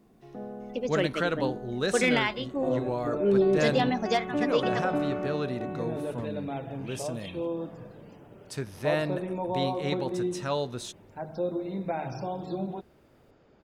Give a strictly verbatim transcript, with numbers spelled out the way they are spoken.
What an incredible listener you are, but then you know, to have the ability to go from listening to then being able to tell the story.